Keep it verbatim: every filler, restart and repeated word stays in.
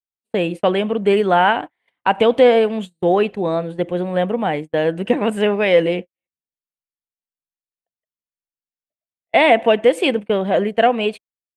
Sei, só lembro dele lá até eu ter uns oito anos, depois eu não lembro mais da do que aconteceu com ele. É, pode ter sido, porque eu re literalmente